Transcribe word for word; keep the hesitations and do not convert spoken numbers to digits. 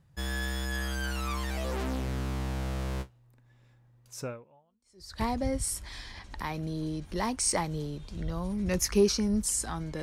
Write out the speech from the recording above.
So subscribers, I need likes, I need, you know, notifications on the